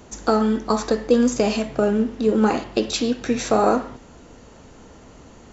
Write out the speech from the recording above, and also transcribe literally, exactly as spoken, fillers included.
um of the things that happen you might actually prefer